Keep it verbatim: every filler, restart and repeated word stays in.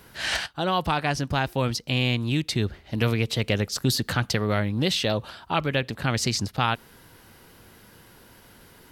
on all podcasting platforms and YouTube. And don't forget to check out exclusive content regarding this show, Our Productive Conversations Pod.